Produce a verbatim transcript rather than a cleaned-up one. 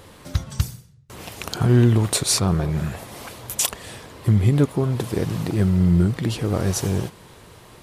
Hallo zusammen. Im Hintergrund werdet ihr möglicherweise